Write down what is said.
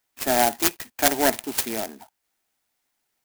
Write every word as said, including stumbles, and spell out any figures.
Zergatik kargua hartu zion.